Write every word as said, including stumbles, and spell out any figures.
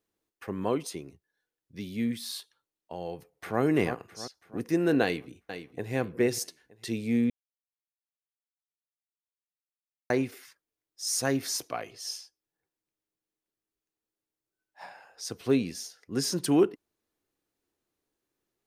promoting the use of pronouns within the Navy and how best to use safe, safe space. So please listen to it.